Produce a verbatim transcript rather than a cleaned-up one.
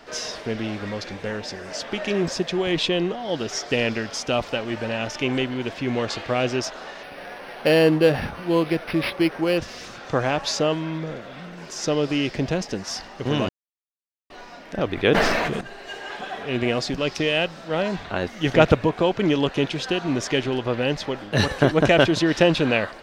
Maybe the most embarrassing speaking situation, all the standard stuff that we've been asking, maybe with a few more surprises. And uh, we'll get to speak with perhaps some some of the contestants, if mm. we'd like. That would be good. good. Anything else you'd like to add, Ryan? I You've got the book open. You look interested in the schedule of events. What what, what captures your attention there?